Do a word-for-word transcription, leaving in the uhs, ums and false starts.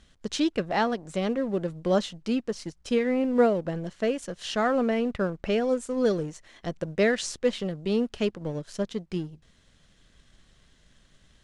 The cheek of Alexander would have blushed deep as his Tyrian robe, and the face of Charlemagne turned pale as the lilies at the bare suspicion of being capable of such a deed.